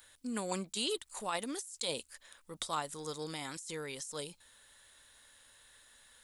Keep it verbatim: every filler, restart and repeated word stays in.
"No, indeed, quite a mistake," replied the little man seriously.